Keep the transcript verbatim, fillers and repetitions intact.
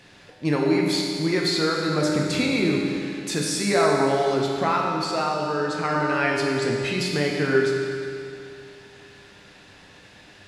You know, we've, we have served and must continue to see our role as problem solvers, harmonizers, and peacemakers